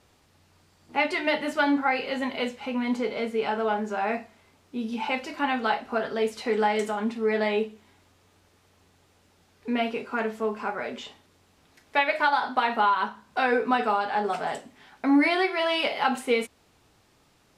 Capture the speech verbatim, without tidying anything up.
I have to admit this one probably isn't as pigmented as the other ones though. You have to kind of like put at least two layers on to really make it quite a full coverage. Favorite colour by far. Oh my god, I love it. I'm really really obsessed.